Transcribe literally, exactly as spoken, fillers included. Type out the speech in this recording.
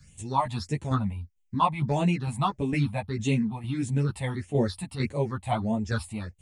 largest economy. Mahbubani does not believe that Beijing will use military force to take over Taiwan just yet.